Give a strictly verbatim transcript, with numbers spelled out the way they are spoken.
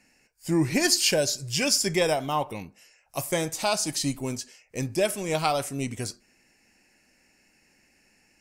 through his chest just to get at Malcolm. A fantastic sequence, and definitely a highlight for me because